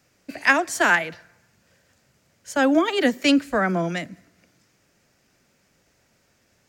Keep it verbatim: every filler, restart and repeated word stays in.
outside. So I want you to think for a moment.